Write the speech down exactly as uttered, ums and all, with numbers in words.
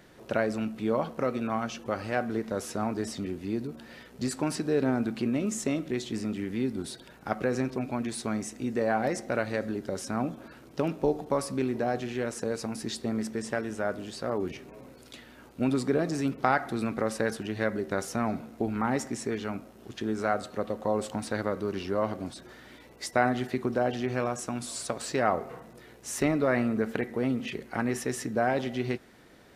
Traz um pior prognóstico à reabilitação desse indivíduo, desconsiderando que nem sempre estes indivíduos apresentam condições ideais para a reabilitação, tampouco possibilidade de acesso a um sistema especializado de saúde. Um dos grandes impactos no processo de reabilitação, por mais que sejam utilizados protocolos conservadores de órgãos, está na dificuldade de relação social, sendo ainda frequente a necessidade de